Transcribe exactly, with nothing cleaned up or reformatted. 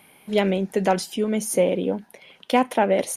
ovviamente dal fiume Serio, che attraversa